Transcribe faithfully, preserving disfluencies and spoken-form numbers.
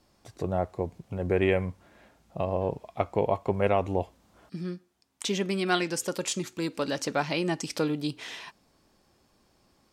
to nejako neberiem uh, ako, ako meradlo. Mhm. Čiže by nemali dostatočný vplyv podľa teba, hej, na týchto ľudí?